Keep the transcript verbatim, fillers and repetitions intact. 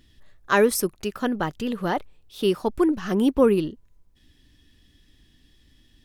আৰু চুক্তিখন বাতিল হোৱাত সেই সপোন ভাঙি পৰিল।